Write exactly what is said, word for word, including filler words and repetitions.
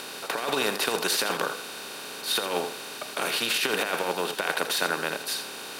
probably until December. So uh, he should have all those backup center minutes.